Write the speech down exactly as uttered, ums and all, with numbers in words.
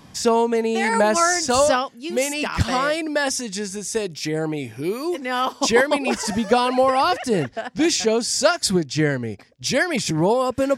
So many messages, so, so many kind it. messages that said, Jeremy who? No. Jeremy needs to be gone more often. This show sucks with Jeremy. Jeremy should roll up in a